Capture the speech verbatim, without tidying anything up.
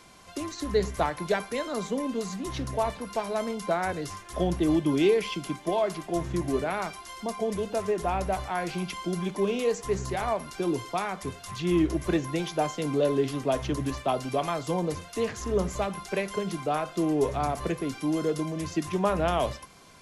Tem-se o destaque de apenas um dos vinte e quatro parlamentares, conteúdo este que pode configurar uma conduta vedada a agente público, em especial pelo fato de o presidente da Assembleia Legislativa do Estado do Amazonas ter se lançado pré-candidato à prefeitura do município de Manaus.